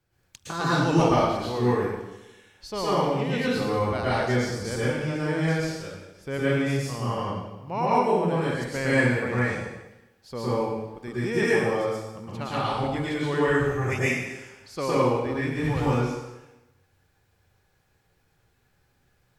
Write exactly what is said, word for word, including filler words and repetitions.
I knew about the story. So, so years ago, back in the seventies, I guess, seventies, um, Marvel wanted to expand their brand. So what they did was, I'm trying to give you the story right. So what they did was,